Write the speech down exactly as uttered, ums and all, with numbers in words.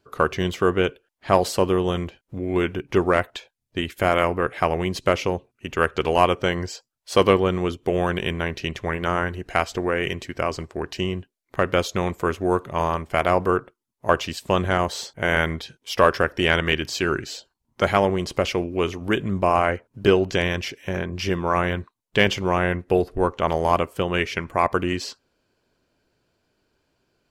cartoons for a bit. Hal Sutherland would direct the Fat Albert Halloween special. He directed a lot of things. Sutherland was born in nineteen twenty-nine. He passed away in two thousand fourteen. Probably best known for his work on Fat Albert, Archie's Funhouse, and Star Trek the Animated Series. The Halloween special was written by Bill Danch and Jim Ryan. Danch and Ryan both worked on a lot of Filmation properties.